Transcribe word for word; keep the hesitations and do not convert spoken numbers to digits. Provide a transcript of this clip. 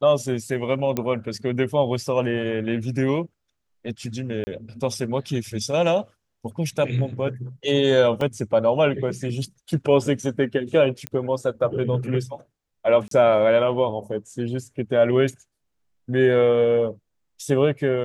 Non, c'est c'est vraiment drôle parce que des fois, on ressort les, les vidéos et tu dis, mais attends, c'est moi qui ai fait ça là? Pourquoi je tape mon pote? Et euh, en fait, c'est pas normal, quoi. C'est juste, tu pensais que c'était quelqu'un et tu commences à te taper dans tous les sens. Alors que ça n'a rien à voir, en fait. C'est juste que tu es à l'ouest. Mais euh, c'est vrai que